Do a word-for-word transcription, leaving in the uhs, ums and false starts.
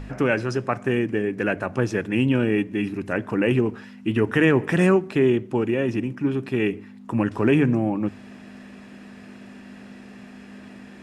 Eso hace parte de, de la etapa de ser niño, de, de disfrutar del colegio. Y yo creo, creo que podría decir incluso que como el colegio no, no